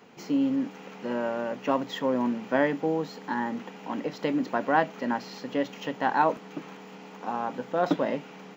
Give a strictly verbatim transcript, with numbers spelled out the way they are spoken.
seen the Java tutorial on variables and on if statements by Brad, then I suggest you check that out. Uh, the first way